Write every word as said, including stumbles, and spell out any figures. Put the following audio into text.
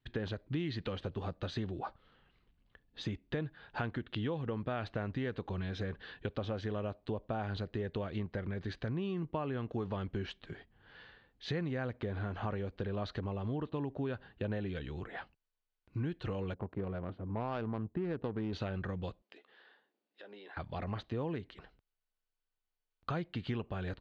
yhteensä viisitoistatuhatta sivua. Sitten hän kytki johdon päästään tietokoneeseen, jotta saisi ladattua päähänsä tietoa internetistä niin paljon kuin vain pystyi. Sen jälkeen hän harjoitteli laskemalla murtolukuja ja neliöjuuria. Nyt Rolle koki olevansa maailman tietoviisain robotti, ja niin hän varmasti olikin. Kaikki kilpailijat